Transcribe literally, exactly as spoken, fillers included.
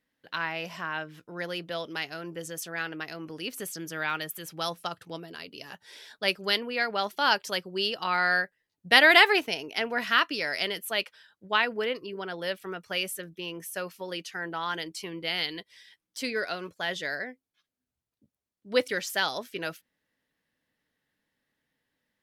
I have really built my own business around and my own belief systems around is this well-fucked woman idea. Like when we are well-fucked, like we are better at everything and we're happier. And it's like, why wouldn't you want to live from a place of being so fully turned on and tuned in to your own pleasure with yourself, you know,